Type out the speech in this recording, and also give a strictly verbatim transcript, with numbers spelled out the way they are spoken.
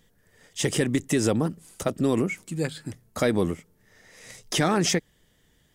Şeker bittiği zaman tat ne olur? Gider. Kaybolur. Kağan şeker